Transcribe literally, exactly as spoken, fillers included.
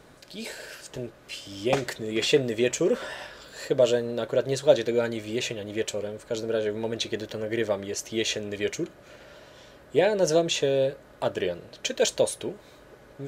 W ten piękny jesienny wieczór, chyba że akurat nie słuchacie tego ani w jesień, ani wieczorem, w każdym razie w momencie, kiedy to nagrywam, jest jesienny wieczór. Ja nazywam się Adrian, czy też Tostu.